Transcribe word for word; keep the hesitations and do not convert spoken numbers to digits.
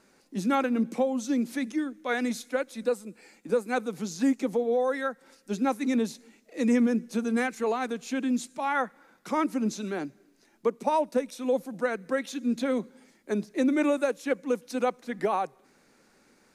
He's not an imposing figure by any stretch. He doesn't, he doesn't have the physique of a warrior. There's nothing in, his, in him into the natural eye that should inspire confidence in men. But Paul takes a loaf of bread, breaks it in two, and in the middle of that ship lifts it up to God.